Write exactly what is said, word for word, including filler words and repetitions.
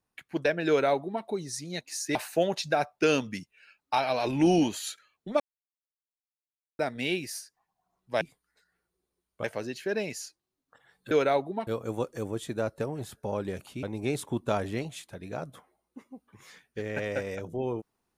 que puder melhorar alguma coisinha que seja a fonte da thumb, a, a luz, uma da mês, vai, vai fazer diferença. Melhorar alguma eu, eu, vou, eu vou te dar até um spoiler aqui, pra ninguém escutar a gente, tá ligado? É, eu vou